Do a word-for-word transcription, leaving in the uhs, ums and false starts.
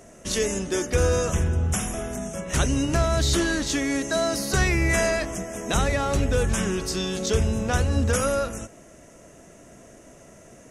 见的歌，看那逝去的岁月，那样的日子真难得。